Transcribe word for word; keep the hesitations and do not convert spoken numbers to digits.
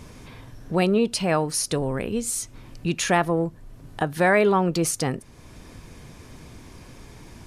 When you tell stories, you travel a very long distance.